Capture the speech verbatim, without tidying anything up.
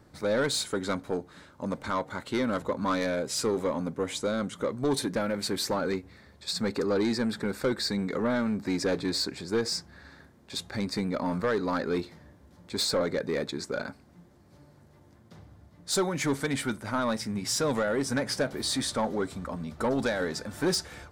layers. For example, on the power pack here, and I've got my uh, silver on the brush there. I'm just got I've mortared it down ever so slightly just to make it a lot easier. I'm just going to be focusing around these edges such as this, just painting it on very lightly just so I get the edges there. So once you're finished with highlighting the silver areas, the next step is to start working on the gold areas, and for this